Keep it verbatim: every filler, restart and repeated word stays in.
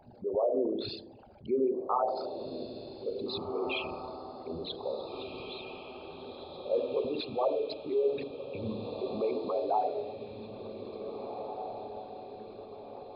the one who is giving us participation in this consciousness. And for this one experience, it made my life